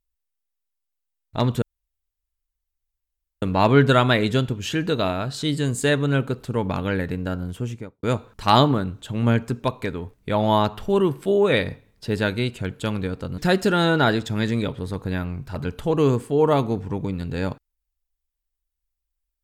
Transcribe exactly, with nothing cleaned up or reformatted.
아무튼 마블 드라마 에이전트 오브 실드가 시즌 칠을 끝으로 막을 내린다는 소식이었고요. 다음은 정말 뜻밖에도 영화 토르 사의 제작이 결정되었다는, 타이틀은 아직 정해진 게 없어서 그냥 다들 토르 사라고 부르고 있는데요.